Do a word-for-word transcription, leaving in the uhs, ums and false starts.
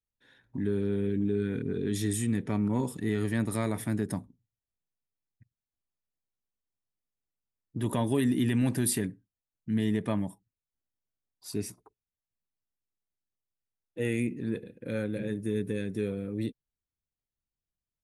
Le, le, Jésus n'est pas mort et il reviendra à la fin des temps. Donc en gros, il, il est monté au ciel, mais il n'est pas mort. C'est ça. Et euh, le- de, de, de- oui,